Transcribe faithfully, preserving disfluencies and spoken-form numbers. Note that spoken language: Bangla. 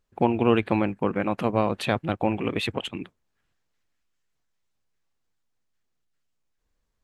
কোনগুলো রিকমেন্ড করবেন, অথবা হচ্ছে আপনার কোনগুলো বেশি পছন্দ?